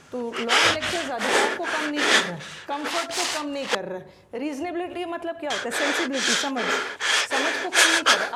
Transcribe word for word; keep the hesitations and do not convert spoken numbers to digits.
तो long lectures अधिकार को कम नहीं कर रहा है, कंफर्ट को कम नहीं कर रहा है। रीजनेबिलिटी मतलब क्या होता है? सेंसिबिलिटी, समझ, समझ को कम नहीं कर रहा है।